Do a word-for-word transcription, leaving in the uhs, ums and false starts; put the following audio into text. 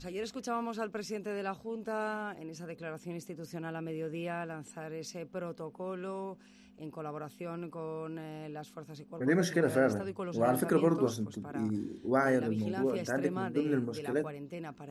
Ayer escuchábamos al presidente de la Junta en esa declaración institucional a mediodía lanzar ese protocolo en colaboración con eh, las fuerzas y cuerpos del Estado y con los ayuntamientos pues, para la vigilancia extrema de, de la cuarentena. Para